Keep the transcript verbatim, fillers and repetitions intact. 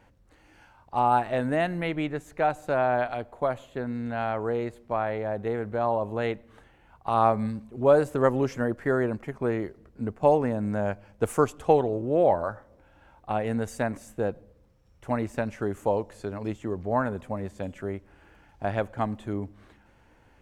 Uh, and then maybe discuss a, a question uh, raised by uh, David Bell of late. Um, was the Revolutionary period, and particularly Napoleon, the, the first total war uh, in the sense that twentieth century folks, and at least you were born in the twentieth century, uh, have come to